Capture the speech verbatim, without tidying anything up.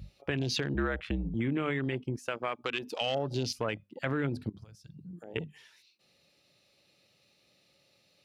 in a certain direction. You know you're making stuff up, but it's all just like everyone's complicit, right?